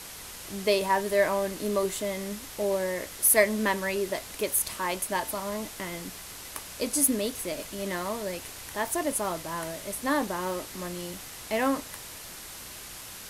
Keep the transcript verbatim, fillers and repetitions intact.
they have their own emotion or certain memory that gets tied to that song, and it just makes it, you know, like, that's what it's all about. It's not about money. I don't,